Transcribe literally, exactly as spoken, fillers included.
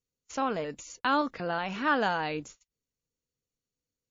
solids, alkali halides.